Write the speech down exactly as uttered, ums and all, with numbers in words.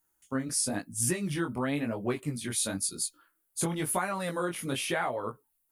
spring scent zings your brain and awakens your senses. So when you finally emerge from the shower,